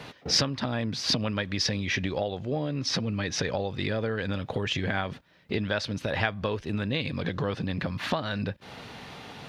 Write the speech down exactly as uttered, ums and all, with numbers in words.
sometimes someone might be saying you should do all of one, someone might say all of the other, and then of course you have investments that have both in the name, like a growth and income fund.